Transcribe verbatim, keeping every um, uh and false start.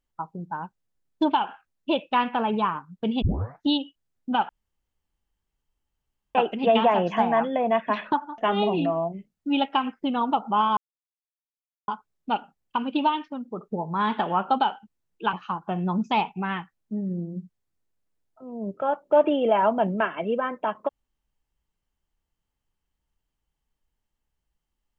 ค่ะคุณตาคือแบบเหตุการณ์แต่ละอย่างเป็นเหตุที่แบบใแบบเป็นเหตุการณ์หญ่ๆทั้งนั้นแสบเลยนะคะๆ กรรใช่มของน้องวีรกรรมคือน้องแบบว่าแบบทำให้ที่บ้านชวนปวดหัวมากแต่ว่าก็แบบหลังข่าวกันน้องแสบมากอืมอืมก็ก็ดีแล้วเหมือนหมาที่บ้านตักก็